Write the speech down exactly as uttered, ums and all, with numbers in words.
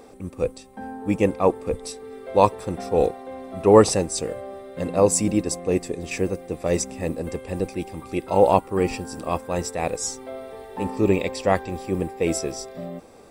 input, weekend output, lock control, door sensor, an L C D display to ensure that the device can independently complete all operations in offline status, including extracting human faces,